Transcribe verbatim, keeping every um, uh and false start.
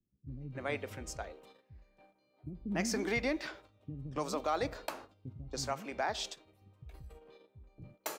in a very different style. Next ingredient, cloves of garlic, just roughly bashed.